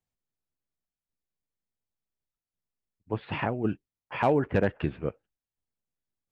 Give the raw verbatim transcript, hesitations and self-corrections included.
بص، حاول حاول تركز بقى.